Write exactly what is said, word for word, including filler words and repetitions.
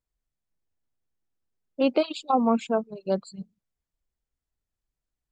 এটাই সমস্যা হয়ে গেছে।